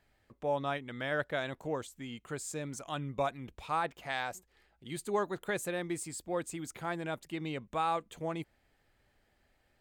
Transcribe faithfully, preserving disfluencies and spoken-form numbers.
Football Night in America, and of course the Chris Sims Unbuttoned podcast. I used to work with Chris at N B C Sports. He was kind enough to give me about twenty